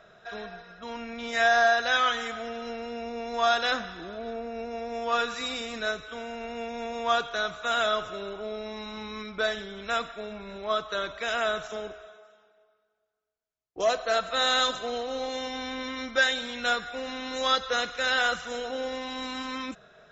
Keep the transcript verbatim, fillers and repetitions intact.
الدنيا لعب ولهو وزينة وتفاخر بينكم وتكاثر وتفاخر بينكم وتكاثر